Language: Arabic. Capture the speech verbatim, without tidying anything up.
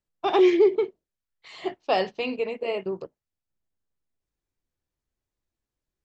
ف ألفين جنيه ده يا دوبك.